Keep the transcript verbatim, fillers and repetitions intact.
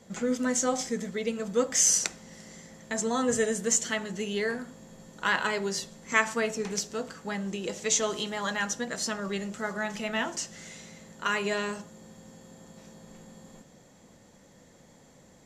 improve myself through the reading of books. As long as it is this time of the year, I, I was halfway through this book when the official email announcement of Summer Reading Program came out. I, uh...